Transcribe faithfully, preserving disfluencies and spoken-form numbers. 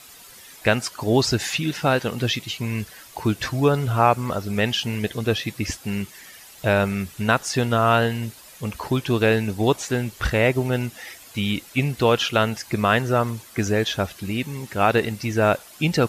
ganz große Vielfalt an unterschiedlichen Kulturen haben, also Menschen mit unterschiedlichsten ähm, nationalen und kulturellen Wurzeln, Prägungen, die in Deutschland gemeinsam Gesellschaft leben, gerade in dieser Interkulturalität